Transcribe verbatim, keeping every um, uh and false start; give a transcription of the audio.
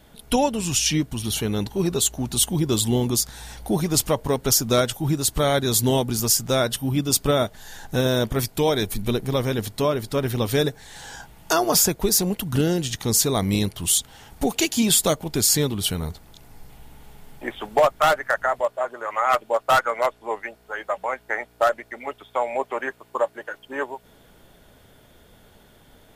Todos os tipos, Luiz Fernando, corridas curtas, corridas longas, corridas para a própria cidade, corridas para áreas nobres da cidade, corridas para uh, para Vitória, Vila Velha Vitória, Vitória Vila Velha. Há uma sequência muito grande de cancelamentos. Por que que isso está acontecendo, Luiz Fernando? Isso. Boa tarde, Cacá, boa tarde, Leonardo, boa tarde aos nossos ouvintes aí da Band, que a gente sabe que muitos são motoristas por aplicativo.